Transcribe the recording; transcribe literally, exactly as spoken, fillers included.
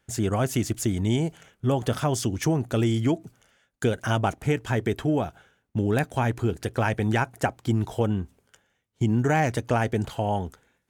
สี่ร้อยสี่สิบสี่นี้โลกจะเข้าสู่ช่วงกลียุคเกิดอาบัติเพศภัยไปทั่วหมูและควายเผือกจะกลายเป็นยักษ์จับกินคนหินแร่จะกลายเป็นทอง